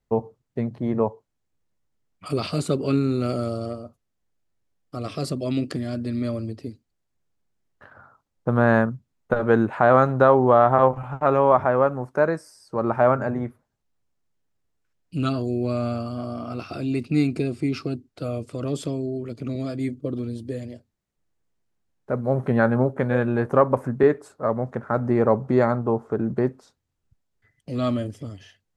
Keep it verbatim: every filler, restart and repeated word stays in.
اتنين كيلو. على حسب قلنا، على حسب اه ممكن يعدي المية والميتين. تمام. طب الحيوان ده هو هو- هل هو حيوان مفترس ولا حيوان أليف؟ لا هو على حق الاتنين كده، فيه شوية آه، فراسة، ولكن هو أليف برضه نسبيا يعني. طب ممكن يعني ممكن اللي يتربى في البيت أو ممكن حد يربيه عنده في البيت؟ لا ما ينفعش.